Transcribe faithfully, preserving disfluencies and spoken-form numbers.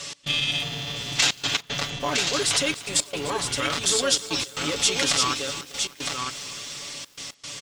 Barney, what is taking you so long, bro? So where's Chica? Yep, Chica's gone. Chica's gone.